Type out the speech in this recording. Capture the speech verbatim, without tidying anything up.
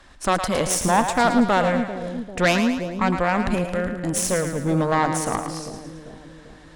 Sauté a small trout in butter, drain on brown paper, and serve with remoulade sauce.